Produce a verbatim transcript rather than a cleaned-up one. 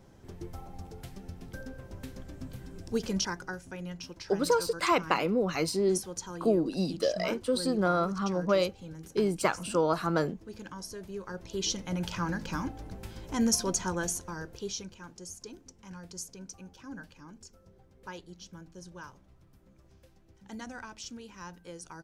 我不知道是太白目还是故意的、欸、就是呢他们会一直讲说他们And this will tell us our patient count distinct and our distinct encounter count by each month as well. Another option we have is our